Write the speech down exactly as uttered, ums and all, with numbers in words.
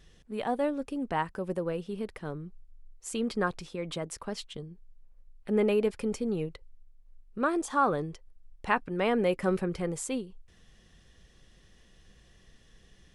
The other, looking back over the way he had come, seemed not to hear Jed's question, and the native continued, "Mine's Holland. Pap and Mam, they come from Tennessee."